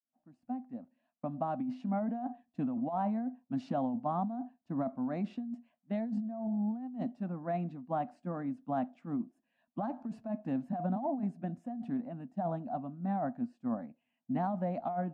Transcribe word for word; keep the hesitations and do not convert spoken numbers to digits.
perspective. From Bobby Shmurda to The Wire, Michelle Obama to reparations, there's no limit to the range of Black stories, Black truths. Black perspectives haven't always been centered in the telling of America's story. Now they are